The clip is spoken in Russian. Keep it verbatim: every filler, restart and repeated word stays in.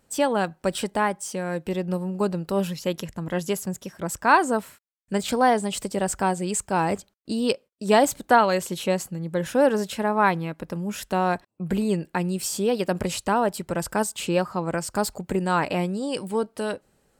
Хотела почитать перед Новым годом тоже всяких там рождественских рассказов. Начала я, значит, эти рассказы искать, и я испытала, если честно, небольшое разочарование, потому что, блин, они все, я там прочитала, типа, рассказ Чехова, рассказ Куприна, и они вот